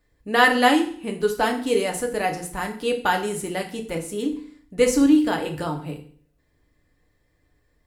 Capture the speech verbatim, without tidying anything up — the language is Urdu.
نارلائی ہندوستان کی ریاست راجستھان کے پالی ضلع کی تحصیل دیسوری کا ایک گاؤں ہے۔